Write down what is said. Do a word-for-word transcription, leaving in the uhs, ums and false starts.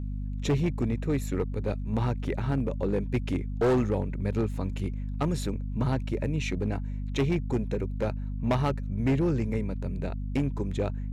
ꯆꯍꯤ ꯀꯨꯟꯅꯤꯊꯣꯏ ꯁꯨꯔꯛꯄꯗ ꯃꯍꯥꯛꯀꯤ ꯑꯍꯥꯟꯕ ꯑꯣꯂꯤꯝꯄꯤꯛꯀꯤ ꯑꯣꯜ ꯔꯥꯎꯟꯗ ꯃꯦꯗꯜ ꯐꯪꯈꯤ ꯑꯃꯁꯨꯡ ꯃꯍꯥꯛꯀꯤ ꯑꯅꯤꯁꯨꯕꯅ ꯆꯍꯤ ꯀꯨꯟꯇꯔꯨꯛꯇ ꯃꯍꯥꯛ ꯃꯤꯔꯣꯜꯂꯤꯉꯩ ꯃꯇꯝꯗ ꯏꯪ ꯀꯨꯝꯖꯥ